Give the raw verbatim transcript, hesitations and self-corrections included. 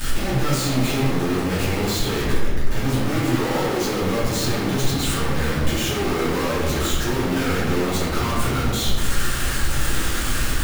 He does seem capable of making a mistake, and his bravery always at about the same distance from him to show that while his extraordinary goals and confidence